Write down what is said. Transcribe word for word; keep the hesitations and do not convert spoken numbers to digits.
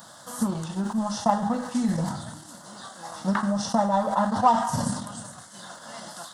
Je veux que mon cheval recule. Je veux que mon cheval aille à droite.